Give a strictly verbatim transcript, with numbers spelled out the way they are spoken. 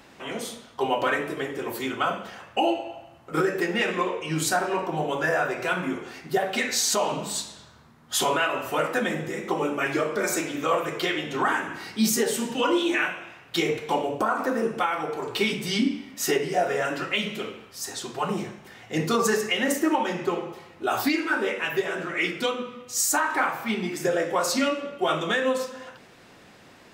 años, como aparentemente lo firma, o retenerlo y usarlo como moneda de cambio, ya que Suns sonaron fuertemente como el mayor perseguidor de Kevin Durant y se suponía que como parte del pago por K D sería de Andrew Ayton, se suponía. Entonces, en este momento, la firma de, de Andrew Ayton saca a Phoenix de la ecuación, cuando menos